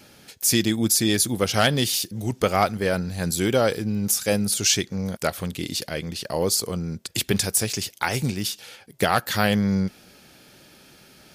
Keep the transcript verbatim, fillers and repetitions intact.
C D U, C S U wahrscheinlich gut beraten wären, Herrn Söder ins Rennen zu schicken. Davon gehe ich eigentlich aus. Und ich bin tatsächlich eigentlich gar kein